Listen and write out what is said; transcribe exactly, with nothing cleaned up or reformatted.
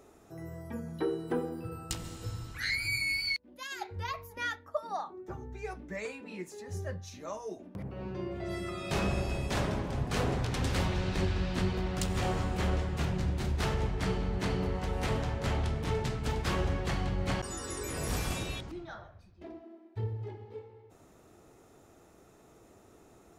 Dad, that's not cool. Don't be a baby. It's just a joke. You know what to do.